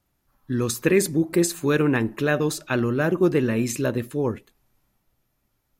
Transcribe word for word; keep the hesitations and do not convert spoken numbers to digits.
Los tres buques fueron anclados a lo largo de la isla de Ford.